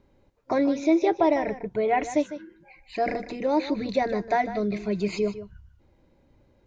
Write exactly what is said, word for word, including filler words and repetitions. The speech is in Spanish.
Con licencia para recuperarse, se retiró a su villa natal donde falleció.